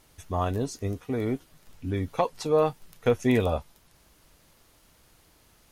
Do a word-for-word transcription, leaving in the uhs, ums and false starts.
Native miners include Leucoptera coffeela.